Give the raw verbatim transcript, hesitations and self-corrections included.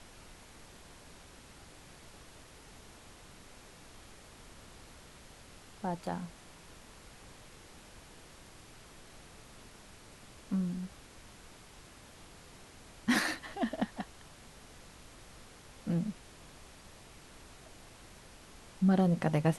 맞아. 음, 음. 말하니까 내가